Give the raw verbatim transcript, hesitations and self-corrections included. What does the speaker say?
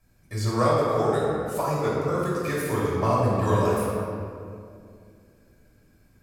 is around the corner. Find the perfect gift for the mom in your life.